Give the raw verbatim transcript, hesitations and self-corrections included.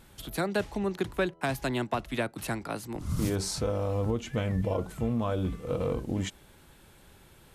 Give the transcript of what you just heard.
Ստության դեպքում ընդգրկվել հայաստանյան պատվիրակության կազմում։ Ես ոչ միայն Բաքվում, այլ ուրիշ